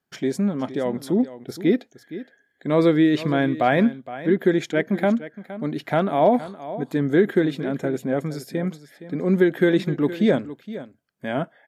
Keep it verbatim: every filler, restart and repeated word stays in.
schließen und mache die Augen zu. Das geht. Genauso wie ich mein Bein willkürlich strecken kann. Und ich kann auch mit dem willkürlichen Anteil des Nervensystems den unwillkürlichen blockieren. Ja,